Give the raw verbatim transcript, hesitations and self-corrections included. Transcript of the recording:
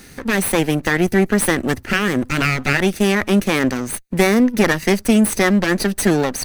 by saving thirty-three percent with Prime on our body care and candles. Then get a fifteen stem bunch of tulips